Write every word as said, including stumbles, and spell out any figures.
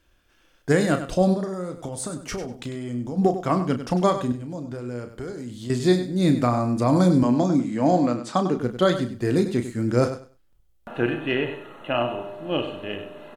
대야 톰을 고선 초기 공부 강근 총각이 뭔데래 배 예제 니단 장래 마망 용은 참그 자기 될게 흉가 들이대 차도 무엇이데